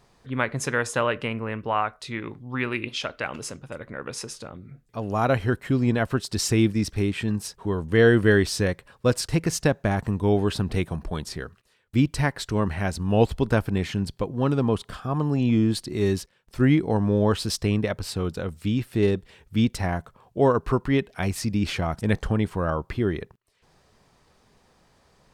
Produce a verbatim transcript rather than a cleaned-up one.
you might consider a stellate ganglion block to really shut down the sympathetic nervous system. A lot of Herculean efforts to save these patients who are very, very sick. Let's take a step back and go over some take-home points here. V TAC STORM has multiple definitions, but one of the most commonly used is three or more sustained episodes of V Fib, V TAC, or appropriate I C D shock in a twenty-four hour period.